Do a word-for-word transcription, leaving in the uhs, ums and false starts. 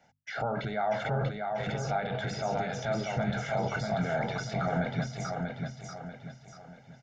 Shortly after, Shortly after, they decided to sell the establishment to focus on their artistic commitments.